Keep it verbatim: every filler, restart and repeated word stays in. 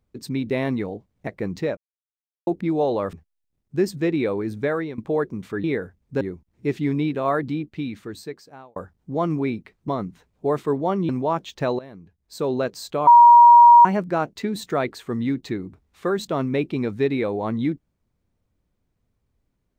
It's me Daniel, Tech and Tip. Hope you all are. This video is very important for here that you. If you need R D P for six hour, one week, month, or for one year watch till end, so let's start. I have got two strikes from YouTube, first on making a video on YouTube.